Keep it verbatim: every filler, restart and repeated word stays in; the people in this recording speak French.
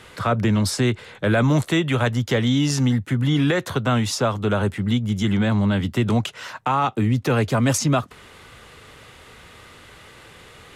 Trapp dénonçait la montée du radicalisme. Il publie Lettre d'un hussard de la République. Didier Lumer, mon invité donc, à huit heures quinze. Merci Marc.